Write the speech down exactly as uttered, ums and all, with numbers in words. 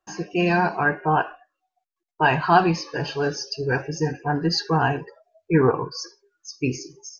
Asakeah are thought by hobby specialists to represent undescribed "Eros" species.